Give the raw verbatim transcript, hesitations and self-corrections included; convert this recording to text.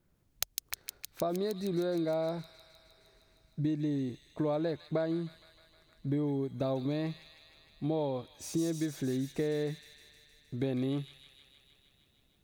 Famia diluenga bili kloalek bany biu dawme mo sien biflei ke beni.